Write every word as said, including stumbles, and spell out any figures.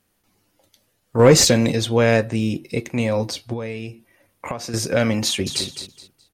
Royston is where the Icknield Way crosses Ermine Street.